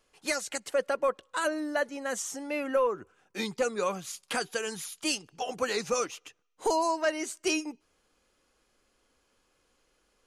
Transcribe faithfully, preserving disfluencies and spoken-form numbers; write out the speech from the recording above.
Jag ska tvätta bort alla dina smulor. Inte om jag kastar en stinkbomb på dig först. Åh, vad det stink!